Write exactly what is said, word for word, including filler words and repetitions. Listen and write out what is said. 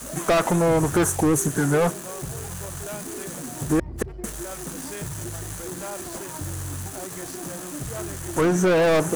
taco no, no pescoço, entendeu? Pois é,